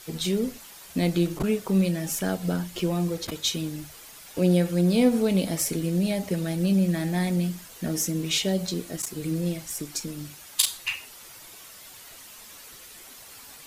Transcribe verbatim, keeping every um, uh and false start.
juu na digrii kumi na saba kiwango cha chini. Unyevunyevu ni asilimia themanini na nane na uzimbishaji asilimia sitini.